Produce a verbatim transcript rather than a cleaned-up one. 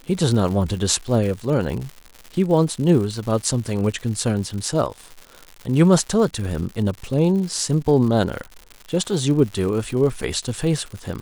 He does not want a display of learning. He wants news about something which concerns himself, and you must tell it to him in a plain, simple manner, just as you would do if you were face to face with him.